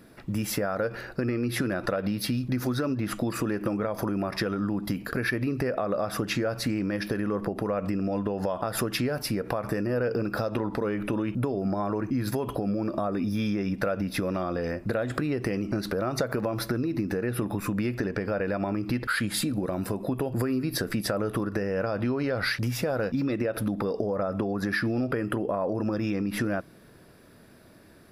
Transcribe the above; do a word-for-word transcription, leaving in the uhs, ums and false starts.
Diseară, în emisiunea Tradiții, difuzăm discursul etnografului Marcel Lutic, președinte al Asociației Meșterilor Populari din Moldova, asociație parteneră în cadrul proiectului Două Maluri, izvod comun al iei tradiționale. Dragi prieteni, în speranța că v-am stârnit interesul cu subiectele pe care le-am amintit și sigur am făcut-o, vă invit să fiți alături de Radio Iași, diseară, imediat după ora douăzeci și unu, pentru a urmări emisiunea